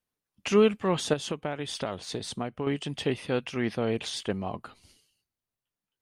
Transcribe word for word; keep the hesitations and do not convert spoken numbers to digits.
Drwy'r broses o beristalsis mae bwyd yn teithio drwyddo i'r stumog.